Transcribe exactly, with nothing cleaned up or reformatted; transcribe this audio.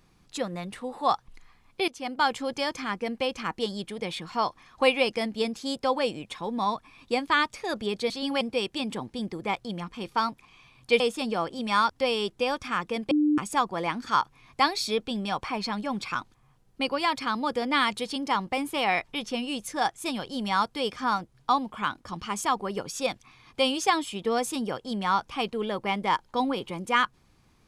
就能出货。日前爆出 Delta 跟 Beta 变异株的时候，辉瑞跟 B N T 都未雨绸缪，研发特别针，是因为对变种病毒的疫苗配方。这类现有疫苗对 Delta 跟 Beta 效果良好，当时并没有派上用场。美国药厂莫德纳执行长 Ben Sayer 日前预测，现有疫苗对抗 Omicron 恐怕效果有限，等于向许多现有疫苗态度乐观的公卫专家。